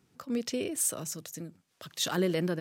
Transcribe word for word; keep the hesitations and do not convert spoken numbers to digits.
Komitees, also das sind praktisch alle Länder